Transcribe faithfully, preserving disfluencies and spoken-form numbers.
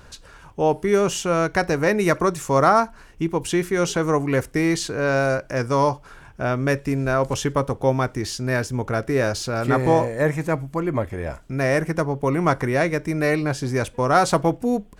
ο οποίος ε, κατεβαίνει για πρώτη φορά υποψήφιος ευρωβουλευτής ε, εδώ ε, με την, όπως είπα, το κόμμα της Νέας Δημοκρατίας. Και να πω, έρχεται από πολύ μακριά. Ναι, έρχεται από πολύ μακριά γιατί είναι Έλληνας της Διασποράς. Από πού